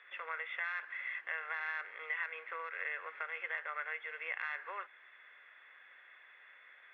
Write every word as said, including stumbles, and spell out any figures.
شمال شهر و همینطور استانهایی که در دامنهای جنوبی البرز